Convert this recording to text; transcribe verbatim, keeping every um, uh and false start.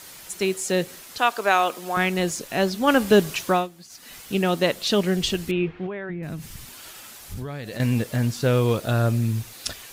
States to talk about wine as, as one of the drugs, you know, that children should be wary of. Right, and and so um,